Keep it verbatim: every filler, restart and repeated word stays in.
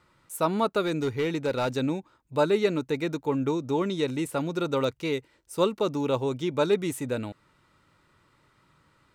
ಸಮ್ಮತವೆಂದು ಹೇಳಿದ ರಾಜನು ಬಲೆಯನ್ನು ತೆಗೆದುಕೊಂಡು ದೋಣಿಯಲ್ಲಿ ಸಮುದ್ರದೊಳಕ್ಕೇ ಸ್ವಲ್ಪ ದೂರ ಹೋಗಿ ಬಲೆ ಬೀಸಿದನು